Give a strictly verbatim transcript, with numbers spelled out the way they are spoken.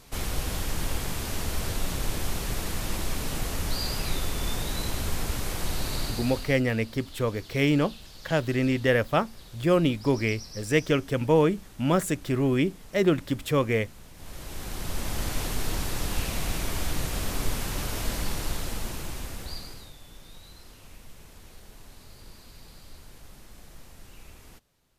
Ngumo Kenya ni Kipchoge Keino, Catherine Ndereba, John Ngugi, Ezekiel Kemboi, Mercy Kirui, Eliud Kipchoge.